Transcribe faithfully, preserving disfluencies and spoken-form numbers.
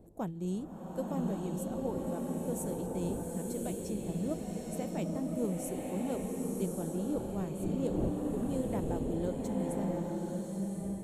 quản lý, cơ quan bảo hiểm xã hội và các cơ sở y tế khám chữa bệnh trên cả nước sẽ phải tăng cường sự phối hợp để quản lý hiệu quả dữ liệu cũng như đảm bảo quyền lợi cho người dân.